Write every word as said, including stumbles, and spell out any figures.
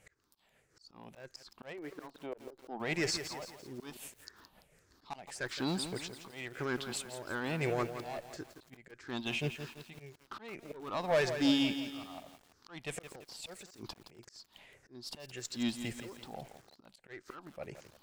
So that's great. We can also do a multiple radius with conic sections, which is great if you're coming into a small area and you want that to be a good transition. So you can create what would otherwise be uh, very difficult surfacing techniques, and instead just use the fillet tool. So that's great for everybody.